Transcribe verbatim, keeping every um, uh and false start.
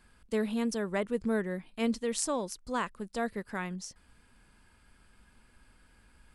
Their hands are red with murder, and their souls black with darker crimes.